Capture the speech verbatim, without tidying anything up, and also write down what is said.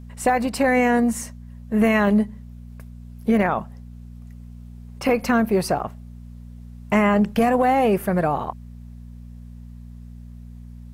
Sagittarians, then, you know, take time for yourself and get away from it all.